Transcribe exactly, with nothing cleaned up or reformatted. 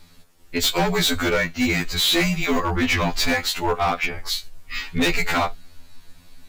It's always a good idea to save your original text or objects. Make a copy